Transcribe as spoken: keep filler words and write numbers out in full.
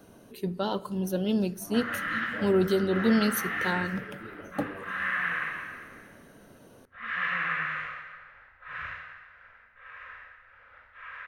Cuba akomeza muri Mexique mu rugendo rw'iminsi itanu.